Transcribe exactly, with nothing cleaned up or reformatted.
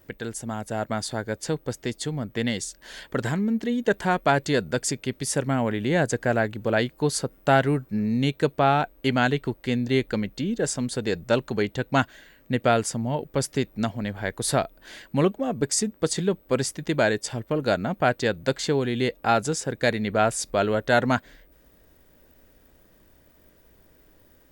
Capital समाचारमा स्वागत छ। उपस्थित छु म दिनेश। प्रधानमन्त्री तथा पार्टी अध्यक्ष केपी शर्मा ओलीले आजका लागि बोलाएको सत्तारूढ नेकपा एमालेको केन्द्रीय कमिटी र संसदीय दलको बैठकमा नेपालसम्म उपस्थित नहुने भएको छ। मुलुकमा विकसित पछिल्लो परिस्थितिबारे छलफल गर्न पार्टी अध्यक्ष ओलीले आज सरकारी निवास बालुवाटारमा